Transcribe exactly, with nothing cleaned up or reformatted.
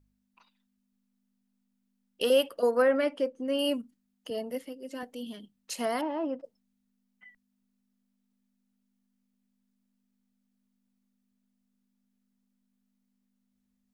एक ओवर में कितनी गेंदें फेंकी जाती हैं? छह है ये तो।